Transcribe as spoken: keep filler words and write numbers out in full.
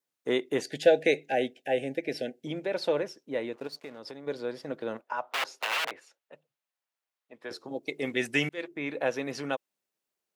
Eh, he escuchado que hay, hay gente que son inversores y hay otros que no son inversores, sino que son apostadores. Entonces, como que en vez de invertir, hacen es una